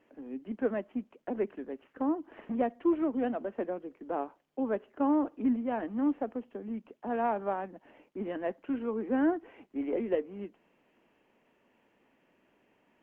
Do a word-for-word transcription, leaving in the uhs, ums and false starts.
euh, diplomatique avec le Vatican. Il y a toujours eu un ambassadeur de Cuba au Vatican. Il y a un nonce apostolique à La Havane. Il y en a toujours eu un. Il y a eu la visite